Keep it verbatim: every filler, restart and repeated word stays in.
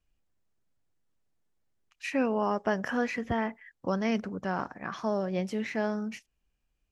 是我本科是在国内读的，然后研究生